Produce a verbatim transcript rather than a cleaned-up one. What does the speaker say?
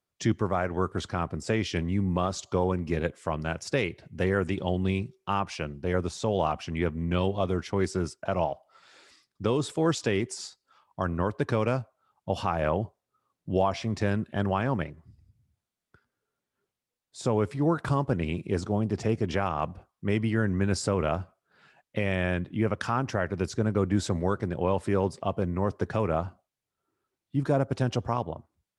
to provide workers' compensation, you must go and get it from that state. They are the only option. They are the sole option. You have no other choices at all. Those four states are North Dakota, Ohio, Washington, and Wyoming. So if your company is going to take a job, maybe you're in Minnesota, and you have a contractor that's going to go do some work in the oil fields up in North Dakota, you've got a potential problem.